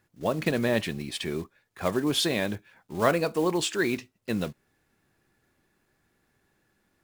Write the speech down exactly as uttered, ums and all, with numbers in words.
One can imagine these two, covered with sand, running up the little street in the